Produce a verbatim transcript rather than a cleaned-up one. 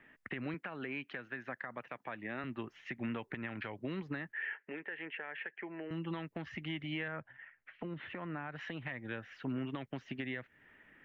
tem muita lei que às vezes acaba atrapalhando, segundo a opinião de alguns, né? Muita gente acha que o mundo não conseguiria funcionar sem regras, o mundo não conseguiria